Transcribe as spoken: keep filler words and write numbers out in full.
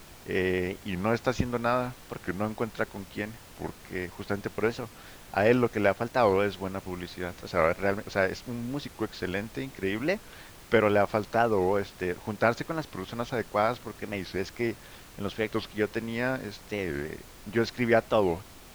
eh, y no está haciendo nada porque no encuentra con quién, porque justamente por eso a él lo que le ha faltado es buena publicidad. O sea, realmente, o sea, es un músico excelente, increíble, pero le ha faltado este juntarse con las personas adecuadas porque me dice, es que en los proyectos que yo tenía, este, yo escribía todo